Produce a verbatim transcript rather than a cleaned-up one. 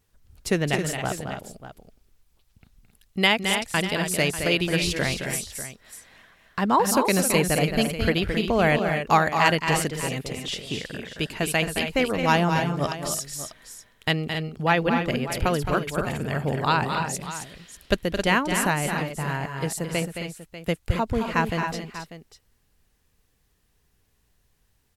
to the next, to the next level. level. Next, next I'm going to say play to your strengths. strengths. I'm also going to say that I think pretty people are at, are at a disadvantage here because I think they rely on their looks. And, and why wouldn't they? It's probably worked for them their whole lives. But the downside of that is that they they probably haven't